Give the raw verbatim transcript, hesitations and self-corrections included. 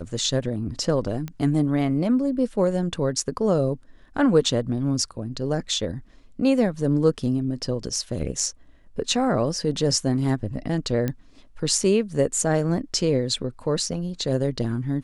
of the shuddering Matilda, and then ran nimbly before them towards the globe on which Edmund was going to lecture, neither of them looking in Matilda's face. But Charles, who just then happened to enter, perceived that silent tears were coursing each other down her